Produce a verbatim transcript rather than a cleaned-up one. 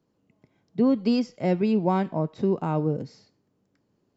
do this every one or two hours